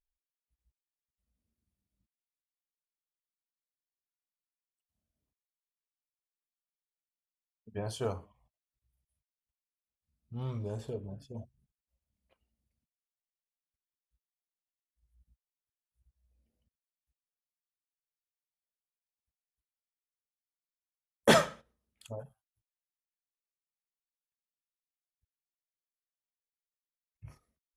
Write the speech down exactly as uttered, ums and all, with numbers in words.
Bien sûr. Hmm, bien sûr, bien sûr. Ouais.